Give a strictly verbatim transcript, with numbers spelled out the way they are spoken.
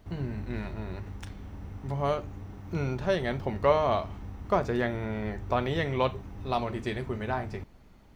อืมอืมอืมเพราะอืมถ้าอย่างนั้นผมก็ก็อาจจะยังตอนนี้ยังลดลาโมทิจินให้คุณไม่ได้จริง